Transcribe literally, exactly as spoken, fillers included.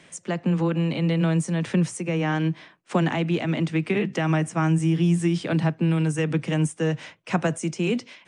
Festplatten wurden in den neunzehnhundertfünfziger Jahren von I B M entwickelt. Damals waren sie riesig und hatten nur eine sehr begrenzte Kapazität.